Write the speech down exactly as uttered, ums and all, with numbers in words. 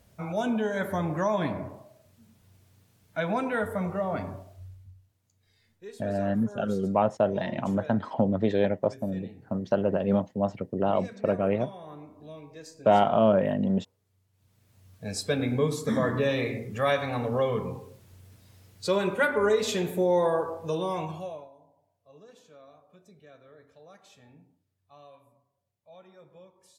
I wonder if I'm growing. I wonder if I'm growing. آه نسأل بعض سؤال، يعني عامة هو مفيش غيرك أصلا اللي بيفهم المسلة تقريبا في مصر كلها أو بتتفرج عليها، فا اه يعني مش and spending most of our day driving on the road. So in preparation for the long haul, Alicia put together a collection of audiobooks